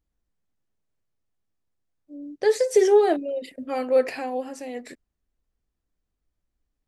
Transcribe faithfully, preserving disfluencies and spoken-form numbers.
嗯，但是其实我也没有去化妆过妆，我好像也只